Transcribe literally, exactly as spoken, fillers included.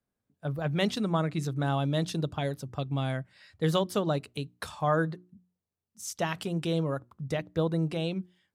I've, I've mentioned the Monarchies of Mao. I mentioned the Pirates of Pugmire. There's also like a card stacking game or a deck building game